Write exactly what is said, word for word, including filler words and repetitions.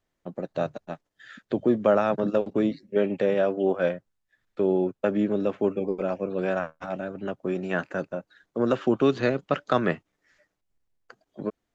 पड़ता था। तो कोई बड़ा मतलब कोई इवेंट है या वो है तो तभी मतलब फोटोग्राफर वगैरह आ रहा है, वरना कोई नहीं आता था। तो मतलब फोटोज है पर कम है।